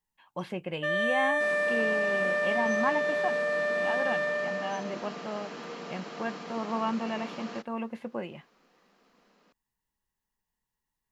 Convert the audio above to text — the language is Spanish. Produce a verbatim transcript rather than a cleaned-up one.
O se creía que eran malas personas, ladrones, que andaban de puerto en puerto robándole a la gente todo lo que se podía.